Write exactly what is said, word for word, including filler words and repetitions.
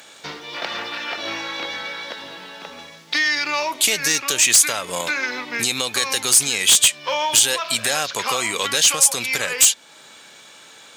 Kiedy to się stało? Nie mogę tego znieść, że idea pokoju odeszła stąd precz.